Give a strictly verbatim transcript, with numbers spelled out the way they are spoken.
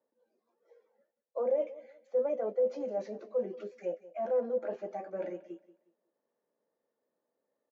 Horrek zenbait hautetsi lasaituko lituzke, erran du prefetak berriki.